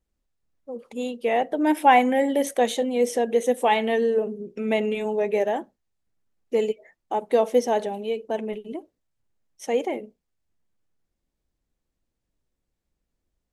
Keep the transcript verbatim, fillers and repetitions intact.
तो ठीक है, तो मैं फाइनल डिस्कशन ये सब जैसे फाइनल मेन्यू वगैरह के लिए आपके ऑफिस आ जाऊंगी एक बार मिलने। सही रहेगा।